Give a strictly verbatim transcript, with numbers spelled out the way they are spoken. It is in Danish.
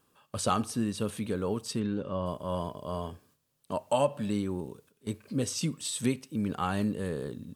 Og samtidig så fik jeg lov til at, at, at, at opleve et massivt svigt i min egen øh,